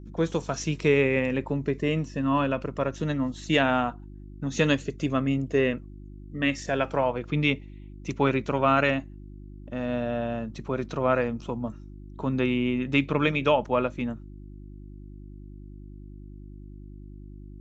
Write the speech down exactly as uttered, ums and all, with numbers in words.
questo fa sì che le competenze, no, e la preparazione non sia non siano effettivamente messe alla prova, e quindi ti puoi ritrovare eh, ti puoi ritrovare insomma con dei, dei problemi dopo alla fine.